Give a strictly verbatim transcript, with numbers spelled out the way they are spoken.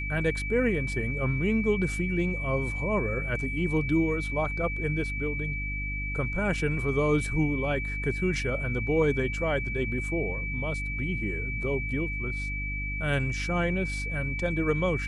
and experiencing a mingled feeling of horror at the evildoers locked up in this building, compassion for those who, like Katusha and the boy they tried the day before, must be here, though guiltless, and shyness and tender emotion